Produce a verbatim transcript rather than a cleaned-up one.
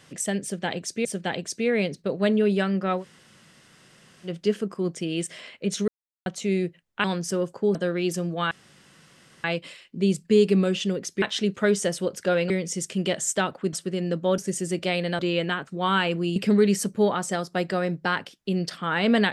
sense of that experience of that experience. But when you're younger, of difficulties, it's really hard to add on. So of course, the reason why these big emotional experiences actually process what's going on, experiences can get stuck with within the body. This is again another, and that's why we can really support ourselves by going back in time and